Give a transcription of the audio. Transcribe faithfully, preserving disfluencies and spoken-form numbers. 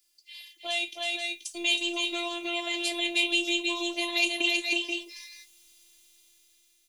Like, like, maybe, maybe, maybe, maybe, maybe, maybe, maybe, maybe, maybe, maybe, maybe.